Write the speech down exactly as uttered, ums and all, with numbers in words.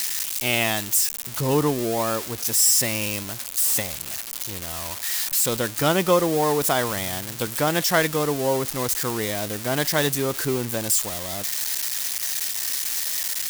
and go to war with the same thing, you know? So they're gonna go to war with Iran, they're gonna try to go to war with North Korea, they're gonna try to do a coup in Venezuela.